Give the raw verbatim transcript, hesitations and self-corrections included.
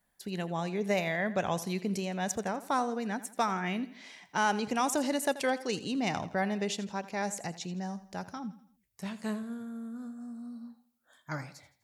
you know, while you're there, but also you can D M us without following. That's fine. Um, you can also hit us up directly. Email brown ambition podcast at gmail dot com. All right.